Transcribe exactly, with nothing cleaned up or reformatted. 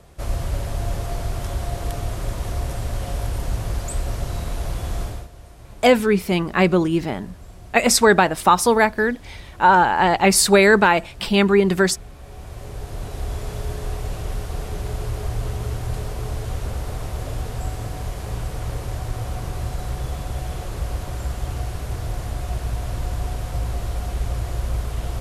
Everything I believe in. I swear by the fossil record. Uh, I swear by Cambrian diversity.